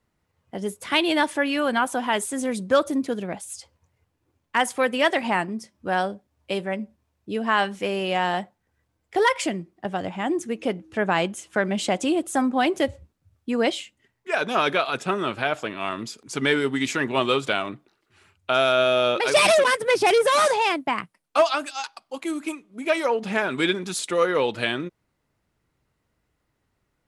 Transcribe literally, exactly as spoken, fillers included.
that is tiny enough for you and also has scissors built into the wrist. As for the other hand, well, Averin, you have a uh, collection of other hands we could provide for Machete at some point if you wish. Yeah, no, I got a ton of halfling arms, so maybe we could shrink one of those down. Uh, Machete I, wants Machete's old hand back. Oh, uh, okay, we can. We got your old hand. We didn't destroy your old hand.